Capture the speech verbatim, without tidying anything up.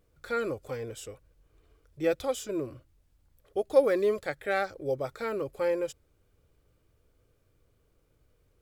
Kano kwan no so. Deɛ ɛtɔ so no, wokɔ w'anim kakra wɔ Bakano kwan no